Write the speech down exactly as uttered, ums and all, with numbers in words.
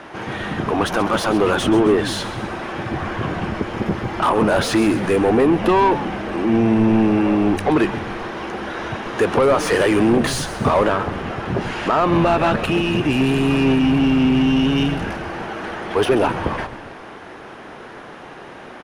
cómo están pasando las nubes. Aún así, de momento, mmm, hombre, te puedo hacer ahí un mix ahora. Bamba Bakiri. Pues venga.